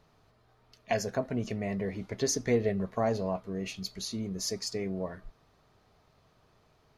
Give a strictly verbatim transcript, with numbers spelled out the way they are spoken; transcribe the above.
As a company commander, he participated in reprisal operations preceding the Six-Day War.